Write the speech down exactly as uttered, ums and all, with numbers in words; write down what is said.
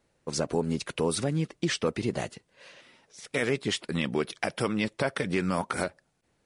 запомнить, кто звонит и что передать. «Скажите что-нибудь, а то мне так одиноко».